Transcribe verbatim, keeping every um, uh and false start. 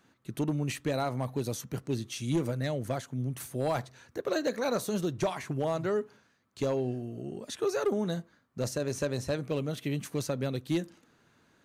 que todo mundo esperava uma coisa super positiva, né? Um Vasco muito forte, até pelas declarações do Josh Wonder, que é o, acho que é o zero um, né? Da sete sete sete, pelo menos que a gente ficou sabendo aqui.